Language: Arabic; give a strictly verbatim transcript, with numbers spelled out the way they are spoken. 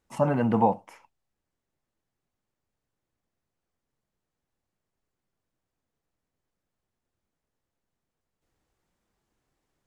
فن الانضباط.